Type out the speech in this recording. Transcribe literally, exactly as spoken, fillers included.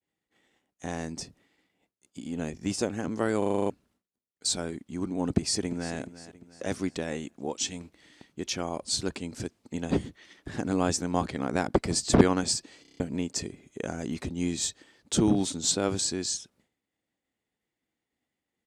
And, you know, these don't happen very often, so you wouldn't want to be sitting there every day watching your charts, looking for, you know, analysing the market like that, because, to be honest, you don't need to. Uh, you can use tools and services